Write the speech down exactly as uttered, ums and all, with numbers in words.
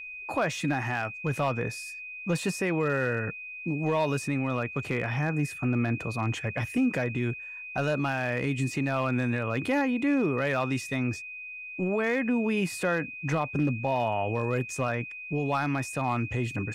Question I have with all this. Let's just say we're we're all listening. We're like, okay, I have these fundamentals on check. I think I do. I let my agency know, and then they're like, yeah, you do, right? All these things. Where do we start dropping the ball where it's like, well, why am I still on page number